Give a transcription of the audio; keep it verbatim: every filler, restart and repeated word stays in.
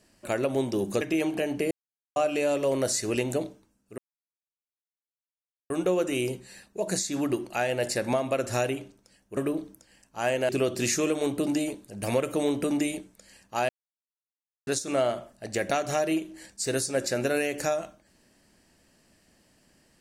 కళ్ళ ముందు ఒకటి ఏమిటంటే ఆలయాల్లో ఉన్న శివలింగం, రెండవది ఒక శివుడు, ఆయన చర్మాంబరధారి వరుడు, ఆయన చేతిలో త్రిశూలం ఉంటుంది, ఢమరుకం ఉంటుంది, ఆయన శిరస్సున జటాధారి, శిరస్సున చంద్రరేఖ,